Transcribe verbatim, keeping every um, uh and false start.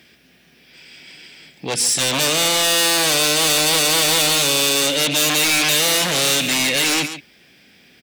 والسماء بنيناها بأيد